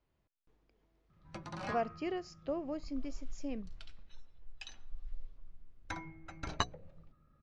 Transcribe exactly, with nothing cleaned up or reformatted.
Квартира сто восемьдесят семь.